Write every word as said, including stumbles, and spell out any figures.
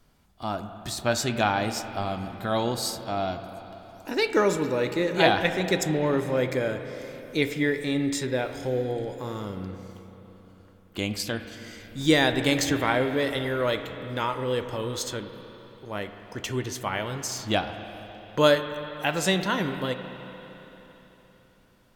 Uh, especially guys, um, girls. Uh, I think girls would like it. Yeah. I, I think it's more of like a, if you're into that whole um, gangster. Yeah, the gangster vibe of it, and you're like not really opposed to like gratuitous violence. Yeah. But at the same time, like